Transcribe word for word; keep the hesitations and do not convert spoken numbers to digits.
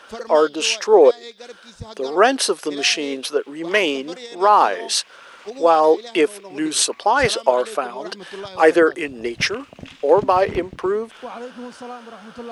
are destroyed. The rents of the machines that remain rise, while if new supplies are found, either in nature or by improved